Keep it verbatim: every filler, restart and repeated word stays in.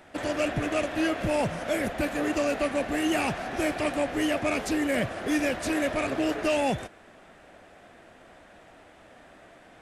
Todo el primer tiempo, este que vino de Tocopilla, de Tocopilla para Chile y de Chile para el mundo.